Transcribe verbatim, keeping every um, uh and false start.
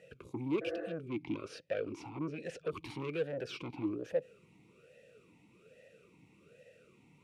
Projektentwicklers bei uns haben. Sie ist auch Trägerin des Stadt Hannover